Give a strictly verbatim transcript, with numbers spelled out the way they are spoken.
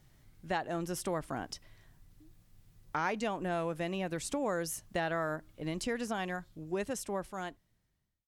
that owns a storefront. I don't know of any other stores that are an interior designer with a storefront